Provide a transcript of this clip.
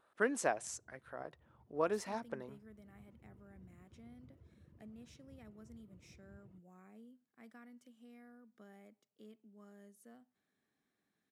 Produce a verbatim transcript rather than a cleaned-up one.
Princess, I cried. What is Something happening? Bigger than I had ever imagined. Initially, I wasn't even sure why I got into hair, but it was